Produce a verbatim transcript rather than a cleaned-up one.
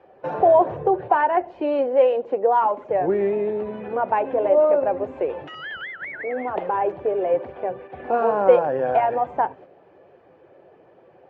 Posto Paraty, gente. Gláucia, uma bike elétrica pra você. Uma bike elétrica. Você ai, ai. é a nossa